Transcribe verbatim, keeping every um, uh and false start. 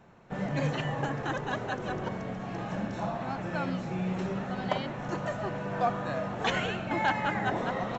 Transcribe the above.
Want some lemonade? Fuck that.